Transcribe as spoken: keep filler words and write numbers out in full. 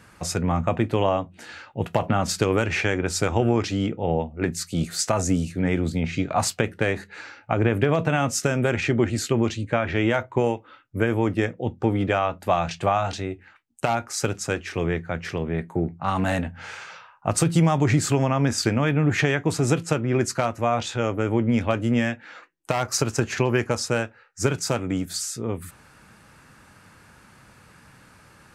sedmá kapitola od patnáctého verše, kde se hovoří o lidských vztazích v nejrůznějších aspektech a kde v devatenáctém verši Boží slovo říká, že jako ve vodě odpovídá tvář tváři, tak srdce člověka člověku. Amen. A co tím má Boží slovo na mysli? No jednoduše, jako se zrcadlí lidská tvář ve vodní hladině, tak srdce člověka se zrcadlí v, v